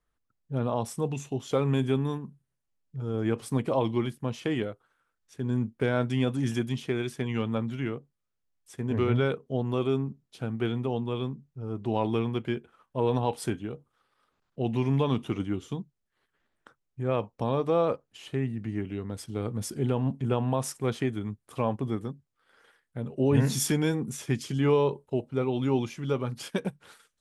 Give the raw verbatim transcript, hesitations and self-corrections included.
Yani aslında bu sosyal medyanın e, yapısındaki algoritma şey ya, senin beğendiğin ya da izlediğin şeyleri seni yönlendiriyor. Hı Seni hı. böyle onların çemberinde, onların e, duvarlarında bir alana hapsediyor. O durumdan ötürü diyorsun. Ya bana da şey gibi geliyor mesela. Mesela Elon, Elon Musk'la şey dedin, Trump'ı dedin. Yani o Hı. ikisinin seçiliyor, popüler oluyor oluşu bile bence